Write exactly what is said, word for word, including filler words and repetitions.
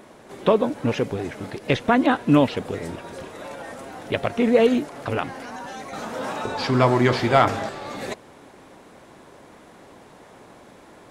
Todo no se puede discutir. España no se puede discutir. Y a partir de ahí hablamos. Su laboriosidad